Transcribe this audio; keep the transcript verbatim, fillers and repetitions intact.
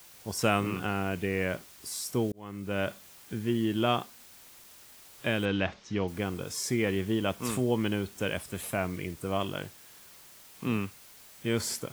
Och sen mm. är det stående vila eller lätt joggande. Serievila mm. två minuter efter fem intervaller. Mm. Just det.